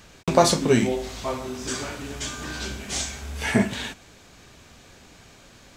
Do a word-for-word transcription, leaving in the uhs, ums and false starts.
Não passa por aí.